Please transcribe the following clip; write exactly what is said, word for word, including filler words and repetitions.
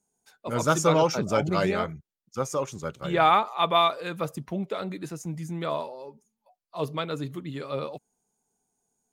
Auf Das sagst du aber absehbare auch schon Zeit seit auch nicht drei mehr. Jahren. Sagst du auch schon seit drei Jahren. Ja, aber, äh, was die Punkte angeht, ist das in diesem Jahr aus meiner Sicht wirklich, äh, auf